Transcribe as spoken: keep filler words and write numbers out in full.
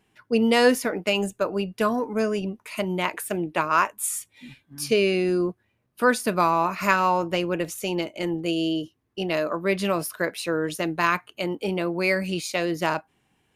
we know certain things, but we don't really connect some dots mm-hmm. to, first of all, how they would have seen it in the, you know, original scriptures and back and, you know, where he shows up